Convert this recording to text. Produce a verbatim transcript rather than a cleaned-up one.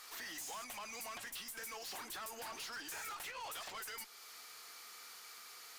feet. One man woman to keep them no some gal one tree. They're not cute. That's why them